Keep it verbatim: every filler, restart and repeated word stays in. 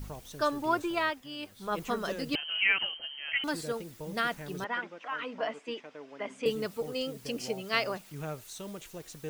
ꯀꯝꯕꯣꯗꯤꯌꯥꯒꯤ ꯃꯐꯝ ꯑꯗꯨꯒꯤ ꯑꯃꯁꯨꯡ ꯅꯥꯠꯀꯤ ꯃꯔꯥꯡ ꯀꯥꯏꯕ ꯑꯁꯤ ꯇꯁꯦꯡꯅ ꯄꯨꯛꯅꯤꯡ ꯆꯤꯡꯁꯤꯟꯅꯤꯡꯉꯥꯏ ꯑꯣꯏ꯫